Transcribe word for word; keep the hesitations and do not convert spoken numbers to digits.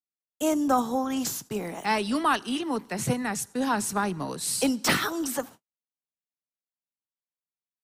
in the Holy Spirit. Jumal ilmutas ennast pühas vaimus. In tongues of